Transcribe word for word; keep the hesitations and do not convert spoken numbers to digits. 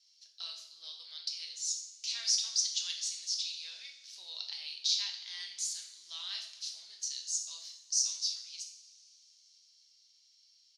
of Lola Montez. Karis Thompson joined us in the studio for a chat and some live performances of songs from his